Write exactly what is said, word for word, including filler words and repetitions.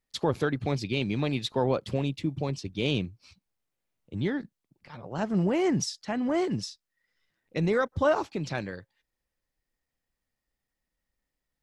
score thirty points a game. You might need to score, what, twenty-two points a game. And you're got eleven wins, ten wins. And they're a playoff contender.